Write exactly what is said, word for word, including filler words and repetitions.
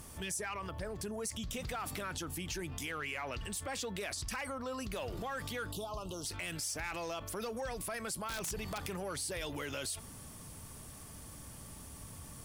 Miss out on the Pendleton Whiskey Kickoff Concert featuring Gary Allen and special guests Tiger Lily Gold. Mark your calendars and saddle up for the world-famous Miles City Bucking Horse Sale where the